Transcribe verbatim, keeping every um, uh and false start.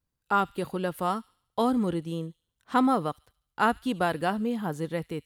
آپ کے خلفاء اور مریدین ہمہ وقت آپ کی بارگاہ میں حاضر رہتے ۔